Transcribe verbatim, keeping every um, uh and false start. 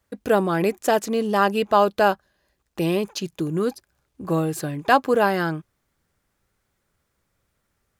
प्रमाणीत चांचणी लागीं पावता तें चिंतूनच गळसणटा पुराय आंग.